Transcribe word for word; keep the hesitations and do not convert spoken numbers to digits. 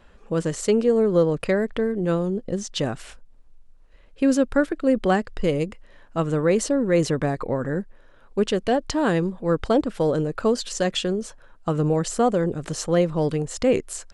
was a singular little character known as Jeff. He was a perfectly black pig of the racer razorback order, which at that time were plentiful in the coast sections of the more southern of the slaveholding states,